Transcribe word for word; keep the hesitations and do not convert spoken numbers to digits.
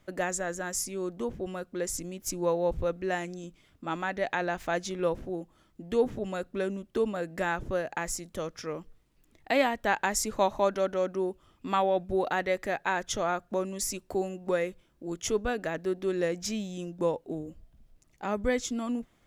Gazaza siwo do ƒome kple simitiwɔwɔ ƒe blaenyi mama ɖe alafadzilɔƒo do ƒome kple nutomegã ƒe asitɔtrɔ. Eya ta asixɔxɔ ɖɔɖɔɖo mawɔbo aɖeke atsɔ akpɔ nu si kom gbɔe wòtso be gadodo le edzi yim gbɔ o. Albrecht nɔ nu